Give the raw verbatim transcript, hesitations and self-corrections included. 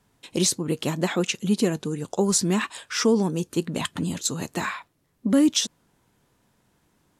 Республика дахуч литературе қоғысмях шолометтік бәқнер зуғатах. Бәйтш